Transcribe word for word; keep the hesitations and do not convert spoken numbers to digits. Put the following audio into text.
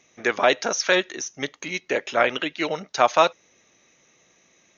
Die Gemeinde Weitersfeld ist Mitglied der Kleinregion Taffa.